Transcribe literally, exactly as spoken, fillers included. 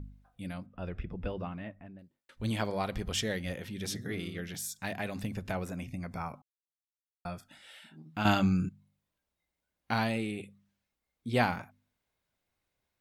you know, other people build on it. And then when you have a lot of people sharing it, if you disagree, you're just, I, I don't think that that was anything about of, um, I, yeah,